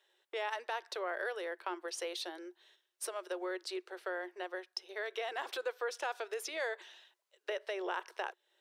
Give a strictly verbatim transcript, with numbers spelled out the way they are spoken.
Yeah, and back to our earlier conversation, some of the words you'd prefer never to hear again after the first half of this year, that they lack that